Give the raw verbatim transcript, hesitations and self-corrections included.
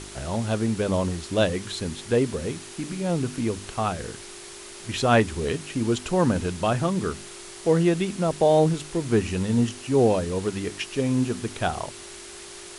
Well, having been on his legs since daybreak, he began to feel tired, besides which he was tormented by hunger, for he had eaten up all his provision in his joy over the exchange of the cow.